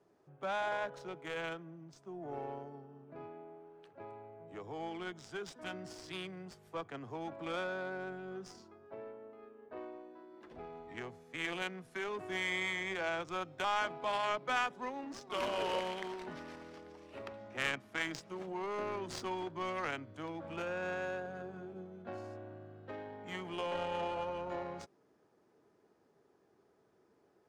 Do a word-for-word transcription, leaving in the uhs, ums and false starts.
Backs against the wall. Your whole existence seems fucking hopeless. You're feeling filthy as a dive bar bathroom stall. Can't face the world sober and dopeless. You've lost